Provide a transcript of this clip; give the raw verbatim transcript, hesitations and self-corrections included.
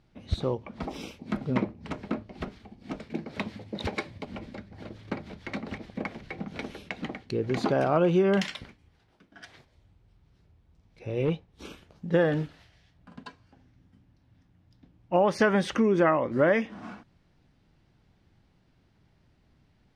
So, yun. Get this guy out of here. Okay. Then, all seven screws are out, right?